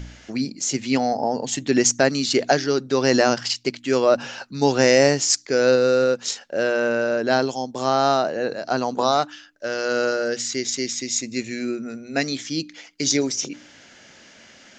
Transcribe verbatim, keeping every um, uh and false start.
Oui, c'est vu en, en, en sud de l'Espagne. J'ai adoré l'architecture euh, mauresque, euh, euh, la Alhambra, euh, Alhambra. Euh, c'est c'est- c'est- c'est des vues magnifiques. Et j'ai aussi